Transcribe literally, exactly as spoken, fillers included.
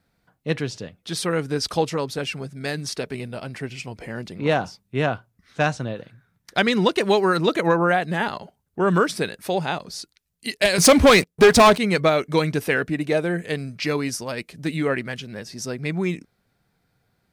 Interesting. Just sort of this cultural obsession with men stepping into untraditional parenting roles. Yeah, yeah. Fascinating. I mean, look at what we're look at where we're at now. We're immersed in it. Full House. At some point, they're talking about going to therapy together, and Joey's like, that you already mentioned this. He's like, maybe we